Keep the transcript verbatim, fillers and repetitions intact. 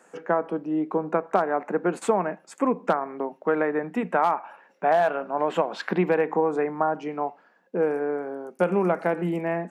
cercato di contattare altre persone sfruttando quella identità per, non lo so, scrivere cose, immagino, eh, per nulla carine